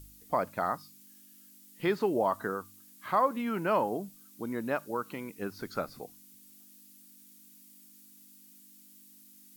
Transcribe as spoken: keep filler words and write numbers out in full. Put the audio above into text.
podcast. Hazel Walker, how do you know when your networking is successful?